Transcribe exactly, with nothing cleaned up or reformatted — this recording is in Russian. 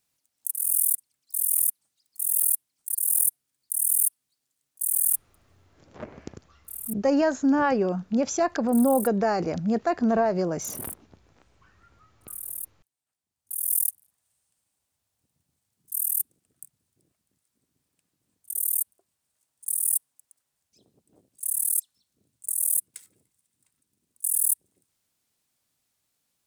Да я знаю, мне всякого много дали, мне так нравилось.